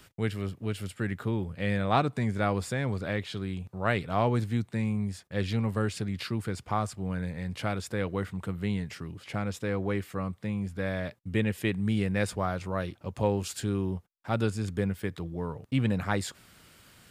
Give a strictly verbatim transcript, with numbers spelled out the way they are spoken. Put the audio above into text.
which was which was pretty cool. And a lot of things that I was saying was actually right. I always view things as universally truth as possible and, and try to stay away from convenient truths, trying to stay away from things that benefit me and that's why it's right, opposed to how does this benefit the world, even in high school.